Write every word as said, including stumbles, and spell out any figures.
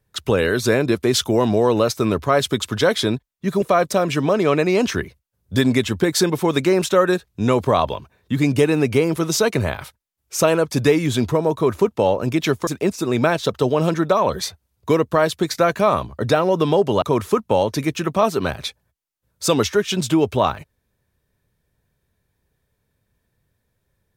players, and if they score more or less than their PrizePicks projection, you can five times your money on any entry. Didn't get your picks in before the game started? No problem. You can get in the game for the second half. Sign up today using promo code FOOTBALL and get your first instantly matched up to one hundred dollars. Go to prize picks dot com or download the mobile app code FOOTBALL to get your deposit match. Some restrictions do apply.